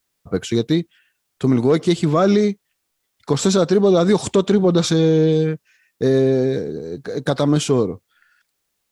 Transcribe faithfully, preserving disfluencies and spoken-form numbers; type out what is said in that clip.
απ' έξω, γιατί το Milwaukee έχει βάλει είκοσι τέσσερα τρίποντα, δηλαδή οκτώ τρίποντα σε, ε, κατά μέσο όρο.